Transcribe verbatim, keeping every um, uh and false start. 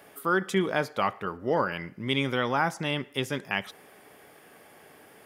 referred to as Doctor Warren, meaning their last name isn't actually